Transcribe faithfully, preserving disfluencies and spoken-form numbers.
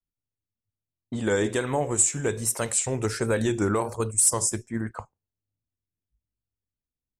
Il a également reçu la distinction de chevalier de l'Ordre du Saint-Sépulcre.